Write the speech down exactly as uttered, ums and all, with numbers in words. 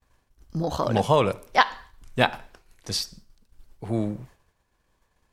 Mongolen. Mongolen? Ja. Ja, dus hoe